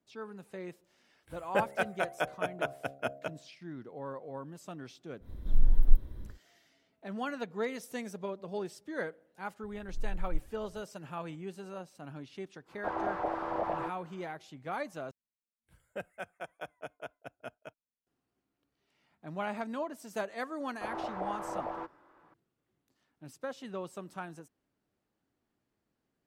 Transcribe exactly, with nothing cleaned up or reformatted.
serve in the faith that often gets kind of construed or, or misunderstood. And one of the greatest things about the Holy Spirit, after we understand how he fills us and how he uses us and how he shapes our character and how he actually guides us, and what I have noticed is that everyone actually wants something. And especially those sometimes that